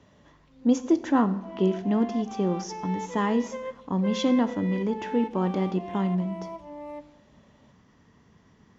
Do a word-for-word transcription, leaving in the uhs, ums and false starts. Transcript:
Mister Trump gave no details on the size or mission of a military border deployment.